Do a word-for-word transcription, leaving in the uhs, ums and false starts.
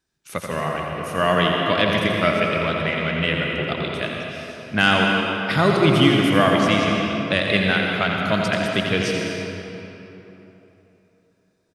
for Ferrari. Ferrari got everything perfect. They weren't going anywhere near Red Bull that weekend. Now, how do we view the Ferrari season uh, in that kind of context? Because